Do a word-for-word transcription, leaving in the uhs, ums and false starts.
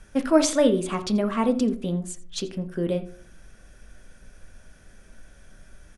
Of course, ladies have to know how to do things, she concluded.